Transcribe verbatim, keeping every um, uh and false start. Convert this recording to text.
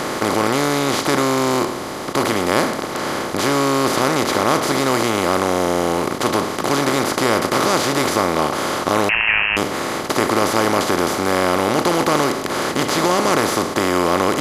この入院してる時にね、じゅうさんにちかな、次の日にあのちょっと個人的に付き合いあった高橋英樹さんがあの来てくださいましてですね、もともといちごアマレスっていうあの